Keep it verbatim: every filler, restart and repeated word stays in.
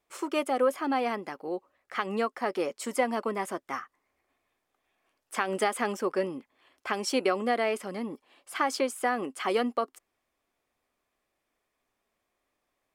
후계자로 삼아야 한다고 강력하게 주장하고 나섰다. 장자 상속은 당시 명나라에서는 사실상 자연법